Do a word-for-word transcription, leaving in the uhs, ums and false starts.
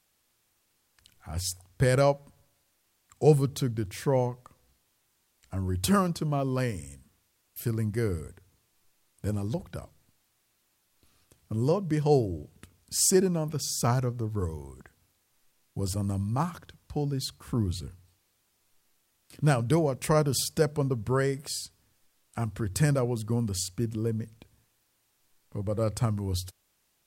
I sped up, overtook the truck, and returned to my lane, feeling good. Then I looked up, and lo, behold, sitting on the side of the road was an unmarked police cruiser. Now, though I tried to step on the brakes and pretend I was going the speed limit, but by that time it was